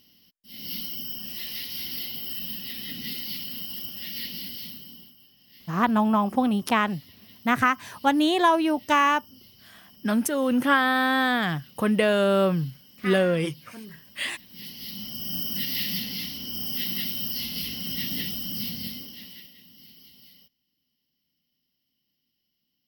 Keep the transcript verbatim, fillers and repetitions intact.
น้องๆพวกนี้กันนะคะวันนี้เราอยู่กับน้องจูนค่ะคนเดิมเลย